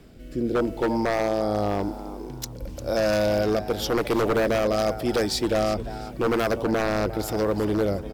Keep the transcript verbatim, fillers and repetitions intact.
Tindrem com a eh, la persona que inaugurarà la fira i serà nomenada com a crestadora molinera.